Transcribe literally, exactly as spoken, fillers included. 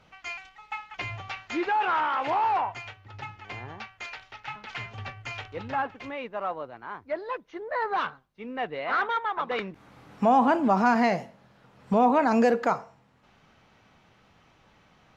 இதராவோ எல்லாத்துக்குமே இதராவோ தானா? எல்லாம் சின்னதுதான். சின்னது? ஆமா ஆமா. மோகன் வஹா ஹே. மோகன் அங்க இருக்கான்.